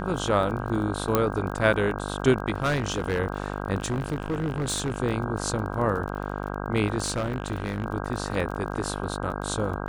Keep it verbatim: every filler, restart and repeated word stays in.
Valjean, who, soiled and tattered, stood behind Javert, entering the what he was surveying with some horror, made a sign to him with his head that this was not so.